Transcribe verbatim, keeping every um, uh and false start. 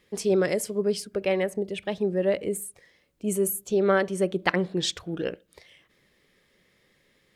Ein Thema ist, worüber ich super gerne jetzt mit dir sprechen würde, ist dieses Thema, dieser Gedankenstrudel.